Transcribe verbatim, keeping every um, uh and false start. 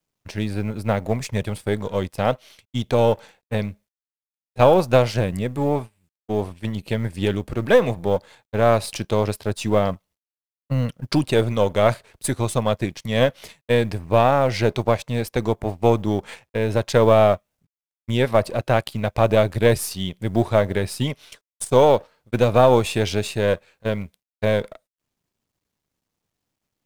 czyli z, z nagłą śmiercią swojego ojca. I to em, to zdarzenie było, było wynikiem wielu problemów, bo raz czy to, że straciła czucie w nogach psychosomatycznie, dwa, że to właśnie z tego powodu zaczęła miewać ataki, napady agresji, wybuchy agresji, co wydawało się, że się te